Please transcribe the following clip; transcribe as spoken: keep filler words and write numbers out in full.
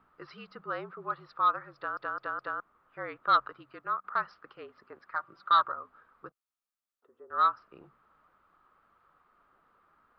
Is he to blame for what his father has done, done, done, done? Harry felt that he could not press the case against Captain Scarborough with generosity.